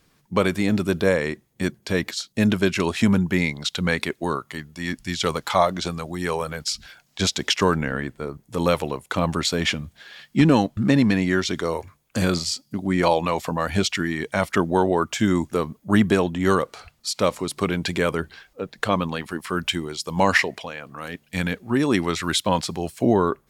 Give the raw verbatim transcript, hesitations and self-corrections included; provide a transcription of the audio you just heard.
But at the end of the day, it takes individual human beings to make it work. These are the cogs in the wheel, and it's just extraordinary, the, the level of conversation. You know, many, many years ago, as we all know from our history, after World War Two, the Rebuild Europe stuff was put in together, uh, commonly referred to as the Marshall Plan, right? And it really was responsible for